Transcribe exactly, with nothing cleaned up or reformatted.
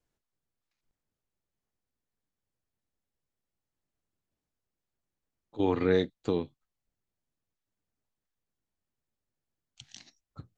Correcto.